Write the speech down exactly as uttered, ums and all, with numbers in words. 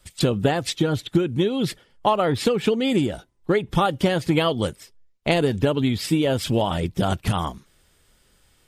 So that's just good news on our social media, great podcasting outlets, and at W C S Y dot com.